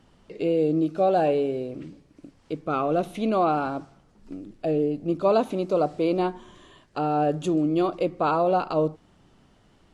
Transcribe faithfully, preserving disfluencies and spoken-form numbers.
E Nicola e, e Paola fino a... Eh, Nicola ha finito la pena a giugno e Paola a ottobre.